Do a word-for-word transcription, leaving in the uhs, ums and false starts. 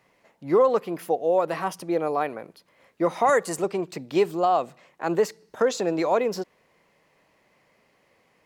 You're looking for awe, there has to be an alignment. Your heart is looking to give love, and this person in the audience is